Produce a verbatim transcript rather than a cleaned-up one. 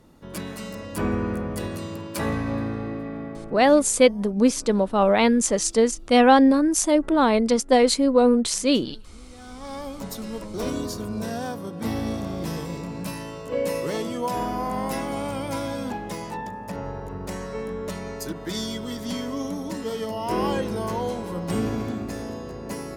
Well said the wisdom of our ancestors, there are none so blind as those who won't see. To a place of never being, where you are, to be with you, where your eyes are over me,